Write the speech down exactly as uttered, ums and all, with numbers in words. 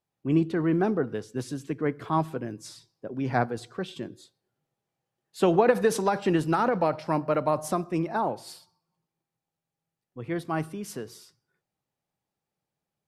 We need to remember this. This is the great confidence that we have as Christians. So what if this election is not about Trump, but about something else? Well, here's my thesis.